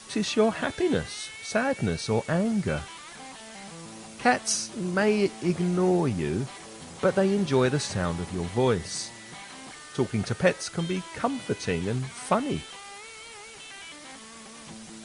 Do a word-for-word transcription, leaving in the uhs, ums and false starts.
Notice your happiness, sadness or anger. Cats may ignore you, but they enjoy the sound of your voice. Talking to pets can be comforting and funny.